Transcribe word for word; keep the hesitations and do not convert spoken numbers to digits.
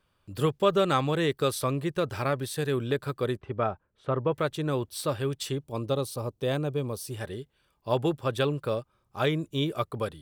ଧ୍ରୁପଦ ନାମରେ ଏକ ସଙ୍ଗୀତ ଧାରା ବିଷୟରେ ଉଲ୍ଲେଖ କରିଥିବା ସର୍ବପ୍ରାଚୀନ ଉତ୍ସ ହେଉଛି ପନ୍ଦର ଶହ ତେୟାନବେ ମସିହାରେ ଅବୁ ଫଜଲ୍‌ଙ୍କ 'ଆଇନ୍-ଇ-ଅକ୍‌ବରୀ' ।